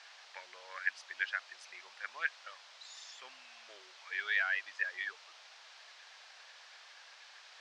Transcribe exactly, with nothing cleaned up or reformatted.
fotball og helst spiller Champions League om fem år, ja. Så må jo jeg, hvis jeg gjør jobben